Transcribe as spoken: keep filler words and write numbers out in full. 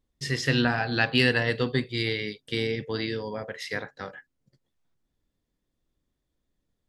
Esa es la, la piedra de tope que, que he podido apreciar hasta ahora.